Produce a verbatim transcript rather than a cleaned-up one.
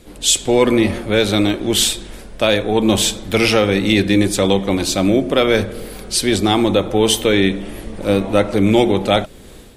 sporni vezane uz taj odnos države i jedinica lokalne samouprave. Svi znamo da postoji dakle mnogo takvih